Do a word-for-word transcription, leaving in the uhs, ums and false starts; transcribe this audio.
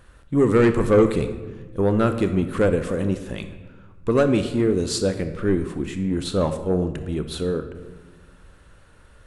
You are very provoking, and will not give me credit for anything. But let me hear this second proof, which you yourself own to be absurd.